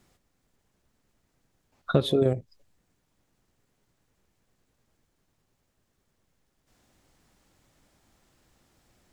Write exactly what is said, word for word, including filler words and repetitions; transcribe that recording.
Katılıyorum.